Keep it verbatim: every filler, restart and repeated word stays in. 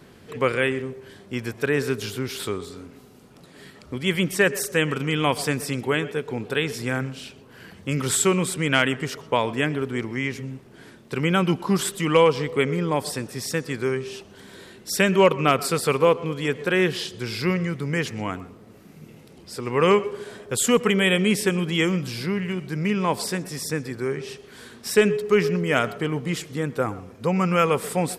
Barreiro e de Teresa de Jesus Sousa. No dia vinte e sete de setembro de mil novecentos e cinquenta, com treze anos, ingressou no Seminário Episcopal de Angra do Heroísmo, terminando o curso teológico em mil novecentos e sessenta e dois, sendo ordenado sacerdote no dia três de junho do mesmo ano. Celebrou a sua primeira missa no dia um de julho de mil novecentos e sessenta e dois, sendo depois nomeado pelo bispo de então, Dom Manuel Afonso